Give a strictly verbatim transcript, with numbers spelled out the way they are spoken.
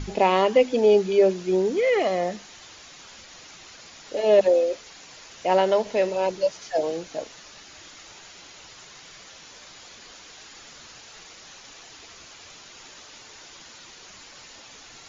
Entrada que nem guiozinha? Ah, ela não foi uma adoção, então.